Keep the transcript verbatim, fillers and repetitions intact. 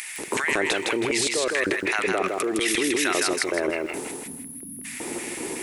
Crampton, we started at about thirty-three thousand men.